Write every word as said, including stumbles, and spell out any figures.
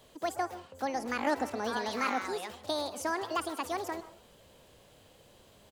Puesto con los marrocos, como dicen, los marroquíes, que son la sensación y son